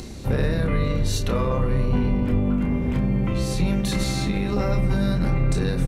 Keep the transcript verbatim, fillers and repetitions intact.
fairy story. You seem to see love in a different